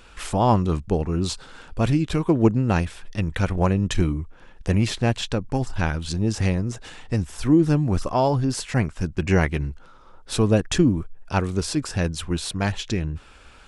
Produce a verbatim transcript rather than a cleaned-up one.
fond of boulders, but he took a wooden knife and cut one in two. Then he snatched up both halves in his hands and threw them with all his strength at the dragon, so that two out of the six heads were smashed in.